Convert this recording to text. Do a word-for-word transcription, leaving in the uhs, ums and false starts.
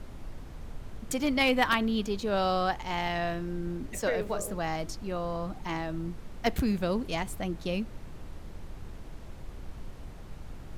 Didn't know that I needed your um, sort of, what's the word? Your um, approval. Yes, thank you.